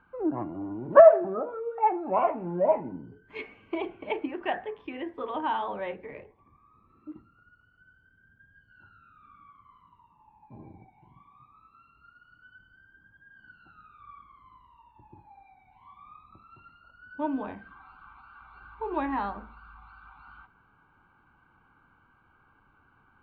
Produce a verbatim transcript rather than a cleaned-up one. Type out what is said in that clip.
You've got the cutest little howl, Raker. One more. One more howl.